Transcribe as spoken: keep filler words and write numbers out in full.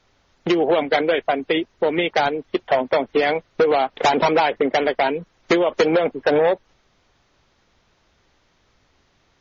อยู่ร่วมกันด้วยสันติบ่มีการคิดถองต้องเถียงหรือว่าการทำลายซึ่งกันและกันถือว่าเป็นเมืองที่สงบ